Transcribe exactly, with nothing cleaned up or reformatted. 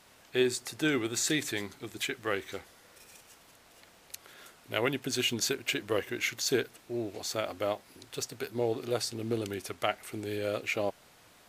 is to do with the seating of the chip breaker. Now when you position the chip breaker, it should sit, oh what's that, about just a bit more, less than a millimetre back from the uh, shaft.